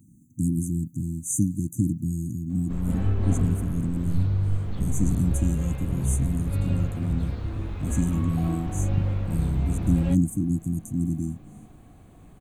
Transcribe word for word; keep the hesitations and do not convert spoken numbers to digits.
That was at the shoot that could have been uh, made later. He's going to follow them now. Uh, she's an M T A activist, son of the black woman. Uh, she's in New Orleans, uh, just doing wonderful work in the community.